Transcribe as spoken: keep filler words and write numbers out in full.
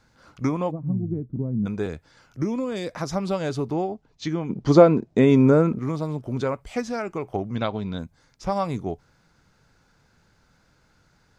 르노가 음. 한국에 들어와 있는데 르노의 삼성에서도 지금 부산에 있는 르노 삼성 공장을 폐쇄할 걸 고민하고 있는 상황이고